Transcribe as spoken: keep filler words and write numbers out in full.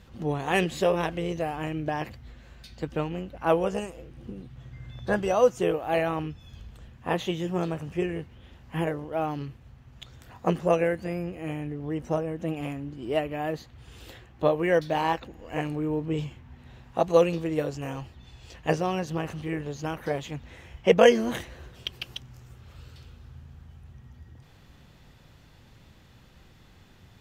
Boy, I'm so happy that I'm back to filming. I wasn't gonna be able to. I um actually just went on my computer. I had to um unplug everything and replug everything, and yeah, guys. But we are back, and we will be uploading videos now, as long as my computer does not crash again. Hey, buddy, look.